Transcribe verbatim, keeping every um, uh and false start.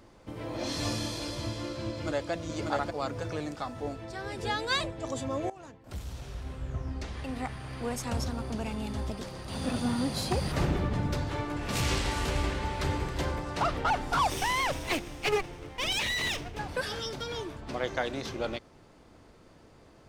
Mereka diarahkan warga keliling kampung. Jangan-jangan Joko sama Wulan. Indra, gue salah sama keberanian lo tadi. Bener banget sih. Mereka ini sudah naik.